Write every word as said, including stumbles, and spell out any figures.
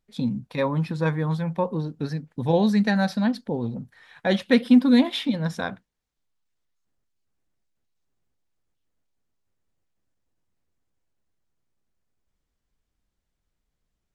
Pequim, que é onde os aviões, impo- os, os voos internacionais pousam. Aí de Pequim tu ganha a China, sabe?